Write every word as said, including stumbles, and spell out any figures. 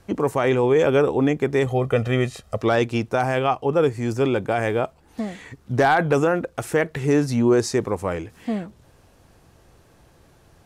की प्रोफाइल होवे, अगर उन्हें किते होर कंट्री विच अप्लाई कीता हैगा, उहदा रिफ्यूजल लगा हैगा, that doesn't affect his USA profile.